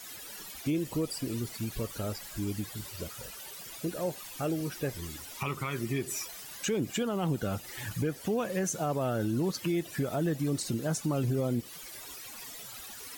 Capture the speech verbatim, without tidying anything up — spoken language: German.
dem kurzen Industrie-Podcast für die gute Sache. Und auch hallo Steffen. Hallo Kai, wie geht's? Schön, schöner Nachmittag. Bevor es aber losgeht, für alle, die uns zum ersten Mal hören,